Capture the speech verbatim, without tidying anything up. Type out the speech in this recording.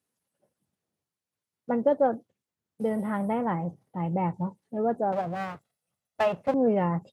มันก็จะเดินทางได้หลายหลายแบบเนาะไม่ว่าจะแบบว่าไปขึ้นเรือ